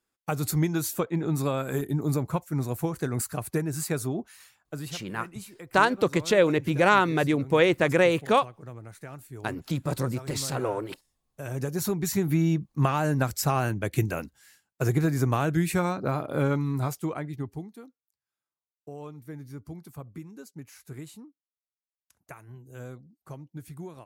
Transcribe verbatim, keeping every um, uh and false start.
Also zumindest in unserer, in unserem Kopf, in unserer Vorstellungskraft. Denn es ist ja so, Cina. Tanto che c'è un epigramma di un poeta greco, Antipatro di Thessaloniki. Das ist so ein bisschen wie Malen nach Zahlen bei Kindern. Also gibt es ja diese Malbücher, da ähm, hast du eigentlich nur Punkte. Und wenn du diese Punkte verbindest mit Strichen, dann äh, kommt eine Figur raus.